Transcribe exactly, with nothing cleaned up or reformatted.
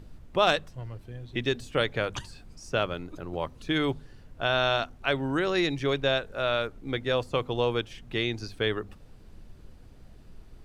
But he did strike out seven and walk two. Uh, I really enjoyed that. Uh, Miguel Sokolovic gains his favorite